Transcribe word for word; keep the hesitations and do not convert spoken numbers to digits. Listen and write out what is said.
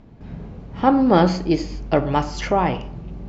Hummus IS A must Try